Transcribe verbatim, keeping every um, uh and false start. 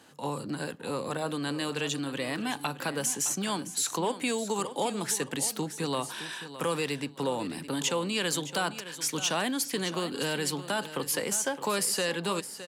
o, o radu na neodređeno vrijeme, a kada se s njom sklopio ugovor, odmah se pristupilo provjeri diplome. Znači, ovo nije rezultat slučajnosti, nego rezultat procesa koje se redovito